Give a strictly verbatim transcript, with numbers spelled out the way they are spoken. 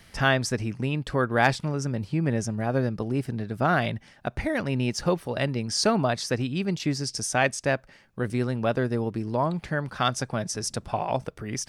times that he leaned toward rationalism and humanism rather than belief in the divine, apparently needs hopeful endings so much that he even chooses to sidestep revealing whether there will be long-term consequences to Paul, the priest,